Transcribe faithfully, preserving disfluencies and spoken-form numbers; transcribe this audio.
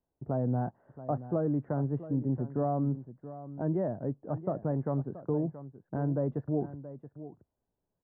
playing that. I slowly transitioned into drums, and yeah, I, I started playing drums at school, and they just walked